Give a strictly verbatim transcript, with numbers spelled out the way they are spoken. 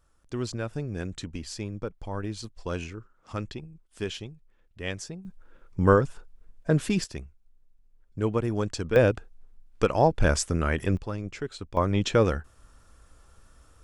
There was nothing then to be seen but parties of pleasure, hunting, fishing, dancing, mirth, and feasting. Nobody went to bed, but all passed the night in playing tricks upon each other.